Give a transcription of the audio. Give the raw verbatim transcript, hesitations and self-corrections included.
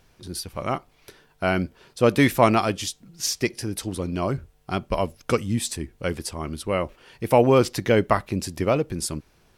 and stuff like that. Um, so I do find that I just stick to the tools I know, uh, but I've got used to over time as well. If I was to go back into developing something,